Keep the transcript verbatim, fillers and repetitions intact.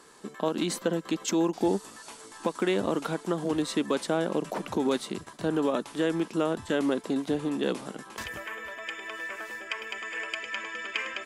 और इस तरह के चोर को पकड़े और घटना होने से बचाए और खुद को बचे। धन्यवाद। जय मिथिला, जय मैथिल, जय हिंद, जय भारत।